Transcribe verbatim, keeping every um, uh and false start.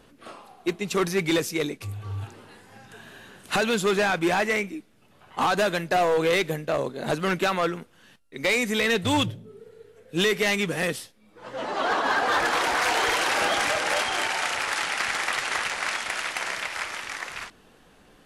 इतनी छोटी सी गिलासिया लेके। हस्बैंड सोचा अभी आ जाएंगी, आधा घंटा हो गया, एक घंटा हो गया। हस्बैंड क्या मालूम गई थी लेने दूध, लेके आएंगी भैंस।